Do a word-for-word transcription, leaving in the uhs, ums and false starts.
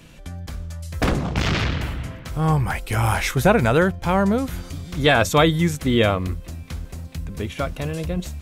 Oh my gosh, was that another power move? Yeah, so I used the um, the big shot cannon against